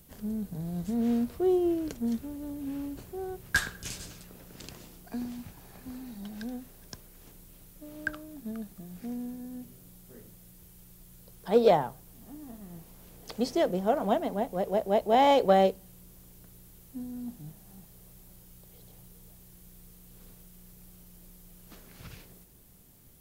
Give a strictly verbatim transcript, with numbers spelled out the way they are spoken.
Thấy vào. Be still. Be hold on. Wait a minute. Wait. Wait. Wait. Wait. Wait. Wait.